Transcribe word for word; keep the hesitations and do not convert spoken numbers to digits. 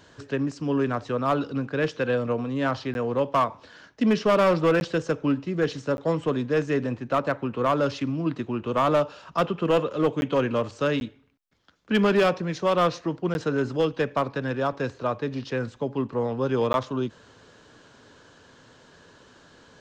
extremismului național în creștere în România și în Europa, Timișoara își dorește să cultive și să consolideze identitatea culturală și multiculturală a tuturor locuitorilor săi. Primăria Timișoara își propune să dezvolte parteneriate strategice în scopul promovării orașului